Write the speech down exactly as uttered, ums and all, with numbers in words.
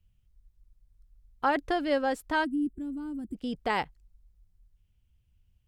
अर्थव्यवस्था गी प्रभावत कीता ऐ।